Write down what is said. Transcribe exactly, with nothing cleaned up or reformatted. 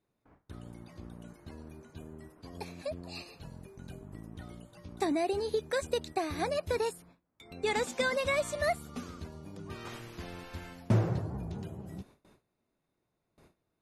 隣に引っ越してきたアネットです。よろしくお願いします。